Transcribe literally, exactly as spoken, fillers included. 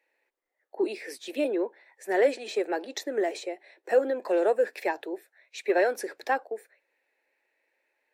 Ku ich zdziwieniu znaleźli się w magicznym lesie, pełnym kolorowych kwiatów, śpiewających ptaków